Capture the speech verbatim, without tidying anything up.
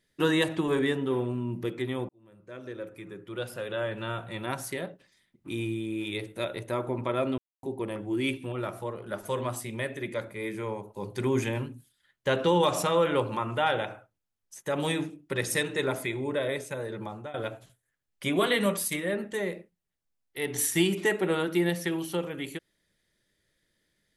otro día estuve viendo un pequeño documental de la arquitectura sagrada en, A- en Asia y esta- estaba comparando un poco con el budismo, la for- las formas simétricas que ellos construyen. Está todo basado en los mandalas. Está muy presente la figura esa del mandala, que igual en Occidente existe, pero no tiene ese uso religioso